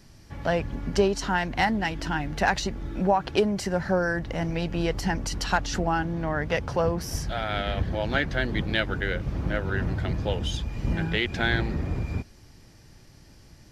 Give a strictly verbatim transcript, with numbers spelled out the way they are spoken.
like daytime and nighttime, to actually walk into the herd and maybe attempt to touch one or get close? Uh, well, nighttime you'd never do it, never even come close. Yeah. And daytime,